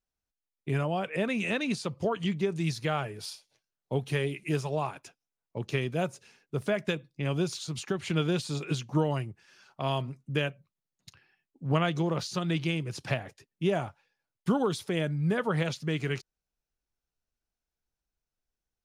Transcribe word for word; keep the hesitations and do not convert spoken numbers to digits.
You know what? Any any support you give these guys, okay, is a lot. Okay, that's the fact that, you know, this subscription to this is, is growing. Um, that when I go to a Sunday game, it's packed. Yeah, Brewers fan never has to make an